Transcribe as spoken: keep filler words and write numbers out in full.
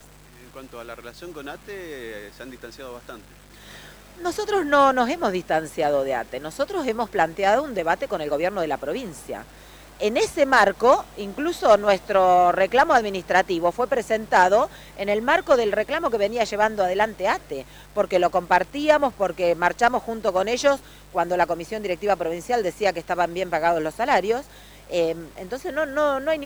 En cuanto a la relación con ATE, se han distanciado bastante. Nosotros no nos hemos distanciado de ATE, nosotros hemos planteado un debate con el gobierno de la provincia. En ese marco, incluso nuestro reclamo administrativo fue presentado en el marco del reclamo que venía llevando adelante ATE, porque lo compartíamos, porque marchamos junto con ellos cuando la Comisión Directiva Provincial decía que estaban bien pagados los salarios. Eh, entonces no, no, no hay